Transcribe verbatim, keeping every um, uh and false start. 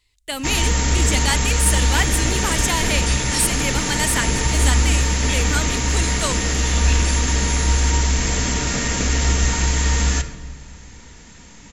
तमिळ ही जगातील सर्वात जुनी भाषा आहे असे जेव्हा मला सांगितले जाते तेव्हा मी खुलतो.